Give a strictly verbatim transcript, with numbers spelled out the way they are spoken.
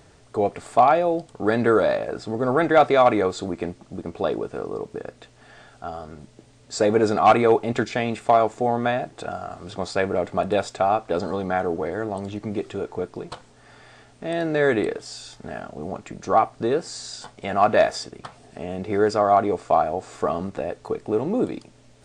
go up to File, Render As. We're going to render out the audio so we can we can play with it a little bit. Um, save it as an audio interchange file format. Uh, I'm just going to save it out to my desktop. Doesn't really matter where, as long as you can get to it quickly. And there it is. Now we want to drop this in Audacity. And here is our audio file from that quick little movie.